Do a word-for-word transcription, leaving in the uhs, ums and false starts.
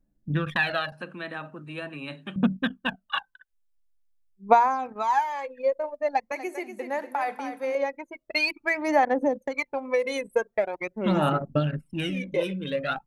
जो शायद आज तक मैंने आपको दिया नहीं है। वाह वाह, ये तो मुझे लगता है किसी डिनर पार्टी पे या किसी ट्रीट पे भी जाने से अच्छा है कि तुम मेरी इज्जत करोगे थोड़ी हाँ सी। बस यही ठीक है। यही मिलेगा।